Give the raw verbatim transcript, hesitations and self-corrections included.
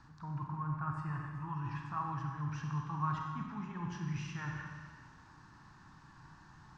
tą dokumentację złożyć w całość, żeby ją przygotować i później oczywiście